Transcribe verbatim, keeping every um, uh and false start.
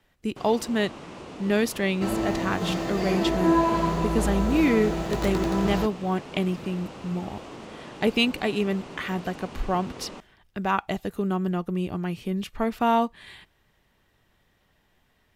the ultimate no strings attached arrangement, because I knew that they would never want anything more. I think I even had like a prompt about ethical non-monogamy on my Hinge profile.